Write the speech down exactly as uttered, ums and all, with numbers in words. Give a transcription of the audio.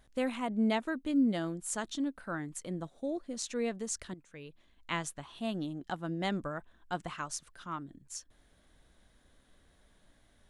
There had never been known such an occurrence in the whole history of this country as the hanging of a member of the House of Commons.